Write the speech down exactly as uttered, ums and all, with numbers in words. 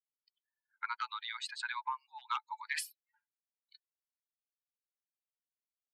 あなたの利用した車両番号がここです。